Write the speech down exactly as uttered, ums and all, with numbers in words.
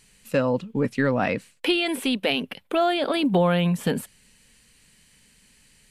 filled with your life. P N C Bank. Brilliantly boring since